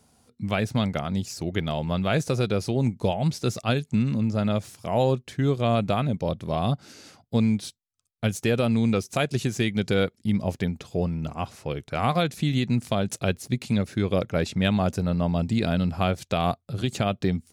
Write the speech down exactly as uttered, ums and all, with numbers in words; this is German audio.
weiß man gar nicht so genau. Man weiß, dass er der Sohn Gorms des Alten und seiner Frau Thyra Danebod war und als der dann nun das Zeitliche segnete, ihm auf dem Thron nachfolgte. Harald fiel jedenfalls als Wikingerführer gleich mehrmals in der Normandie ein und half da Richard dem